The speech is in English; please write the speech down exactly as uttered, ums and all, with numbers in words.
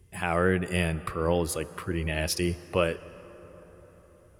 Howard and Pearl is like pretty nasty, but